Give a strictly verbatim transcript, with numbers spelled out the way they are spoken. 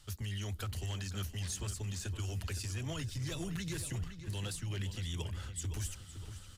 millions quatre-vingt-dix-neuf mille soixante-dix-sept euros précisément et qu'il y a obligation d'en assurer l'équilibre. Ce postulat